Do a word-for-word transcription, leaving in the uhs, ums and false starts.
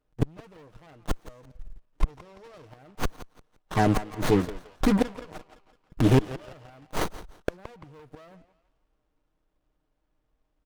The mother of Hans said, "You're going well, Hans." Hans answered, "Good, good, good. Behave well, Hans, and I'll behave well."